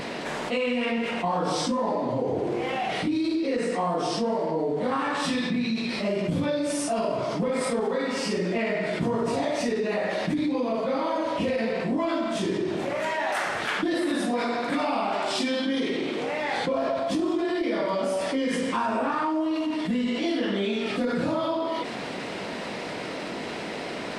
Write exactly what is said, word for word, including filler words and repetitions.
and our stronghold. He is our stronghold. God should be a place of restoration and protection that people of God can run to. This is what God should be. But too many of us is allowing the enemy to come.